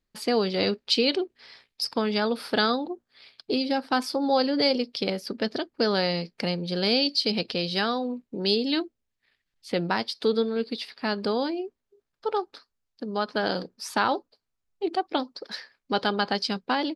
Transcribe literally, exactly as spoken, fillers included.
ser hoje. Aí eu tiro, descongelo o frango e já faço o molho dele, que é super tranquilo. É creme de leite, requeijão, milho. Você bate tudo no liquidificador e pronto. Você bota sal e tá pronto. Bota uma batatinha palha.